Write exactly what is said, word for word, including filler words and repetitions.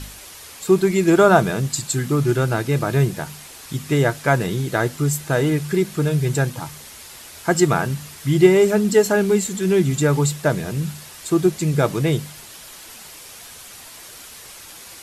소득이 늘어나면 지출도 늘어나게 마련이다. 이때 약간의 라이프 스타일 크리프는 괜찮다. 하지만 미래의 현재 삶의 수준을 유지하고 싶다면 소득 증가분의